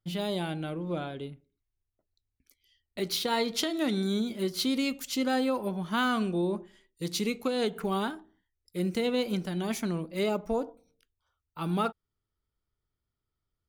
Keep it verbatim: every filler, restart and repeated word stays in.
enyanja ya Narubaare. Ekishaayi ky'enyonyi ekirikukirayo obuhango ekirikwetwa Entebbe International Airport.